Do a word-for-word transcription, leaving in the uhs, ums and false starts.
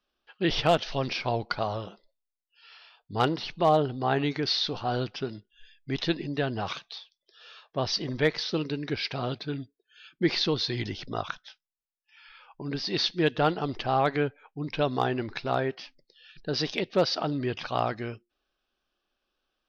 Richard von Schaukarl. Manchmal meiniges zu halten, mitten in der Nacht, was in wechselnden Gestalten mich so selig macht. Und es ist mir dann am Tage unter meinem Kleid, dass ich etwas an mir trage,